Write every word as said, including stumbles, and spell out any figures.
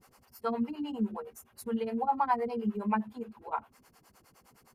Son bilingües, su lengua madre el idioma kichwa.